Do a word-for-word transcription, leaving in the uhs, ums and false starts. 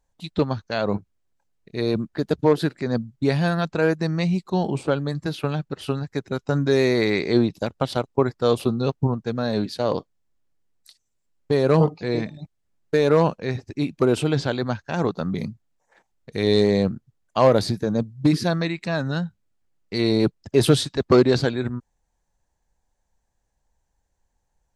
poquito más caro. Eh, ¿qué te puedo decir? Quienes viajan a través de México usualmente son las personas que tratan de evitar pasar por Estados Unidos por un tema de visado. Pero, Ok. eh, pero, este, y por eso les sale más caro también. Eh, Ahora, si tenés visa americana, eh, eso sí te podría salir